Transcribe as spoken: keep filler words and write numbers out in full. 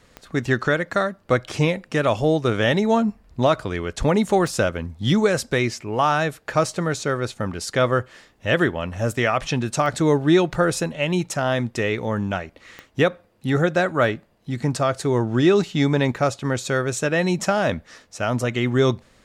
with your credit card, but can't get a hold of anyone? Luckily, with twenty-four seven U S-based live customer service from Discover, everyone has the option to talk to a real person anytime, day or night. Yep, you heard that right. You can talk to a real human in customer service at any time. Sounds like a real